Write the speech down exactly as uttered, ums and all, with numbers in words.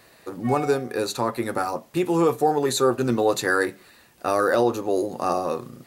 One of them is talking about people who have formerly served in the military are eligible uh,